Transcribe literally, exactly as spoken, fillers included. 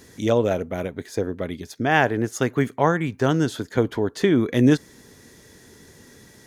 yelled at about it because everybody gets mad. And it's like, we've already done this with KOTOR two, and this